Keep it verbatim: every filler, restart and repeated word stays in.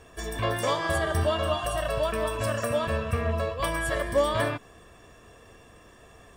Wong Cirebon, wong Cirebon, wong Cirebon, wong Cirebon.